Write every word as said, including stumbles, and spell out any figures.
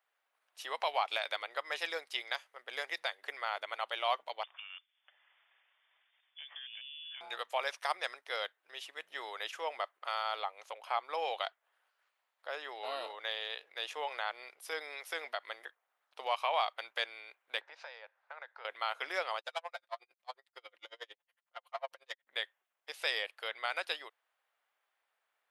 ชีวประวัติแหละแต่มันก็ไม่ใช่เรื่องจริงนะมันเป็นเรื่องที่แต่งขึ้นมาแต่มันเอาไปล้อกับประวัติเดี๋ยวแบบฟอเรสต์กัมป์เนี่ยมันเกิดมีชีวิตอยู่ในช่วงแบบอ่าหลังสงครามโลกอ่ะก็อยู่อยู่ในในช่วงนั้นซึ่งซึ่งแบบมันตัวเขาอ่ะมันเป็นเด็กพิเศษตั้งแต่เกิดมาคือเรื่องอ่ะมันจะเล่าตั้งแต่ตอนตอนเกิดเลยแบบเขาเป็นเด็กเด็กพิเศษเกิดมาน่าจะอยู่